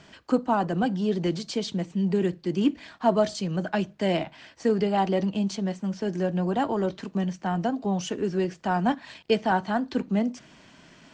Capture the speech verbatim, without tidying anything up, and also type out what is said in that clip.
Köp adama Girdeci çeşmesini döretdi diýip habarçymyz aýtdy. Söwdegärleriň ençemesiniň sözlerine görä olar Türkmenistandan goňşy Özbegistana esasan türkmen